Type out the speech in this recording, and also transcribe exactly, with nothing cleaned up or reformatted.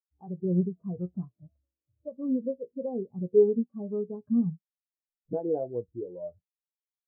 at Ability Chiropractic. Schedule your visit today at ability chiro dot com. ninety-nine point one P L R.